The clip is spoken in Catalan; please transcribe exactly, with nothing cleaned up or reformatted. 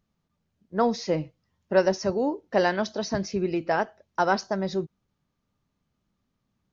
No ho sé, però de segur que la nostra sensibilitat abasta més objectes.